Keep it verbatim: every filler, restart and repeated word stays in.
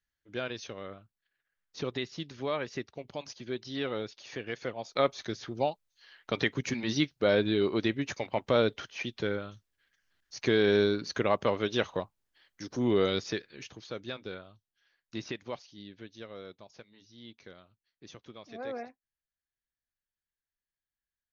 J'aime bien aller sur, euh, sur des sites, voir, essayer de comprendre ce qu'il veut dire, euh, ce qui fait référence à, parce que souvent, quand tu écoutes une musique, bah, de- au début, tu comprends pas tout de suite euh, ce que, ce que le rappeur veut dire, quoi. Du coup, euh, c'est, je trouve ça bien de, d'essayer de voir ce qu'il veut dire euh, dans sa musique euh, et surtout dans ses Ouais, textes. ouais.